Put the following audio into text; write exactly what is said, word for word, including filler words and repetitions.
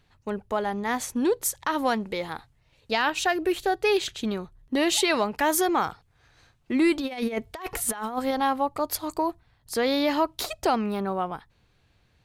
On pola nás nuc a von beha. Ja však bych to tež činil, než je vonka zima. Ľudia je tak zahorená v okocoku, že je jeho kitom menovala.